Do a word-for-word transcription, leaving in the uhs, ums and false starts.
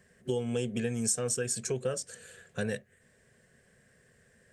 olmayı bilen insan sayısı çok az. Hani